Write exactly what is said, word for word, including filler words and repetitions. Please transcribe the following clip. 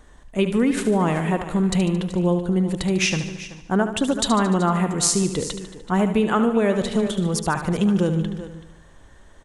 A brief wire had contained the welcome invitation, and up to the time when I had received it, I had been unaware that Hilton was back in England.